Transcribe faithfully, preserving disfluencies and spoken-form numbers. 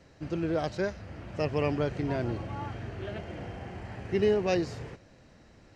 আসে তারপর আমরা কিনে আনি কিনে বাইশ